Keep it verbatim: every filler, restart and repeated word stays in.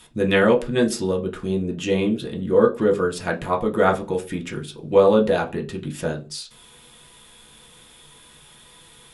The narrow peninsula between the James and York Rivers had topographical features well adapted to defense.